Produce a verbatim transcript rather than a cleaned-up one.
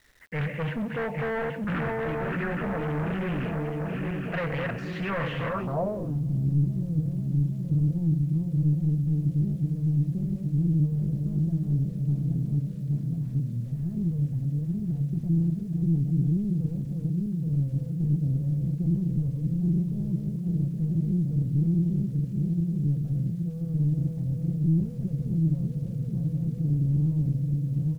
Es, es un poco, digo yo, como muy pretencioso, ¿no?